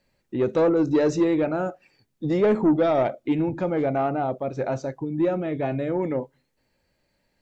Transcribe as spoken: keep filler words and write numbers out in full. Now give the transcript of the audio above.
Y yo todos los días iba y ganaba, liga y jugaba, y nunca me ganaba nada, parce. Hasta que un día me gané uno.